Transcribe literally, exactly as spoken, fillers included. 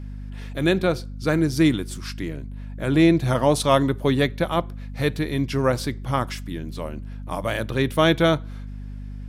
Er nennt das, seine Seele zu stehlen. Er lehnt herausragende Projekte ab, hätte in Jurassic Park spielen sollen. Aber er dreht weiter.